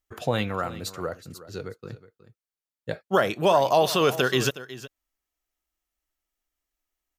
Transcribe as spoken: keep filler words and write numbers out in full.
playing around misdirection specifically. Yeah. Right. Well, right. also well, if there also isn't, if there isn't